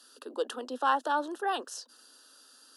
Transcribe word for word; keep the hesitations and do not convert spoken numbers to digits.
like a good twenty-five thousand francs.